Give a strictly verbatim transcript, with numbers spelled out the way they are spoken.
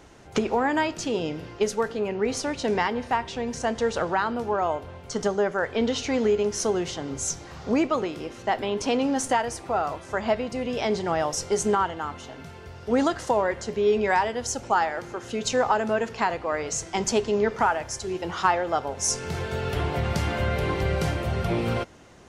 The Oronite team is working in research and manufacturing centers around the world to deliver industry-leading solutions. We believe that maintaining the status quo for heavy-duty engine oils is not an option. We look forward to being your additive supplier for future automotive categories and taking your products to even higher levels.